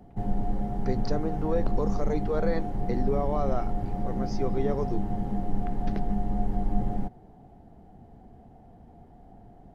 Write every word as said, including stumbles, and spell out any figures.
Pentsamenduek hor jarraitu arren, helduagoa da, informazio gehiago du.